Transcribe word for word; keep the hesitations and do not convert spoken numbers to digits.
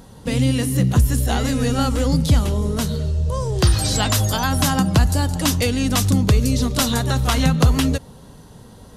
Belle, laissez passer ça, lui, la real girl. Chaque phrase à la patate comme Ellie dans ton belly, j'entends ta fire bomb de